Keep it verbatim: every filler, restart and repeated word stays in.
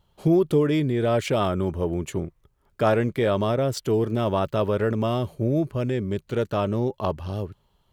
હું થોડી નિરાશા અનુભવું છું કારણ કે અમારા સ્ટોરના વાતાવરણમાં હૂંફ અને મિત્રતાનો અભાવ છે.